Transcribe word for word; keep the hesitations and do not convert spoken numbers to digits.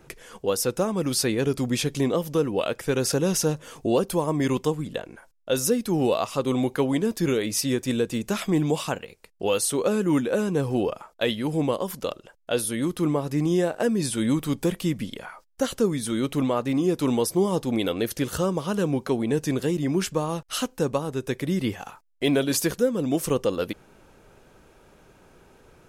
وستعمل السيارة بشكل أفضل وأكثر سلاسة وتعمر طويلا. الزيت هو أحد المكونات الرئيسية التي تحمي المحرك، والسؤال الآن هو أيهما أفضل؟ الزيوت المعدنية أم الزيوت التركيبية؟ تحتوي الزيوت المعدنية المصنوعة من النفط الخام على مكونات غير مشبعة حتى بعد تكريرها. إن الاستخدام المفرط الذي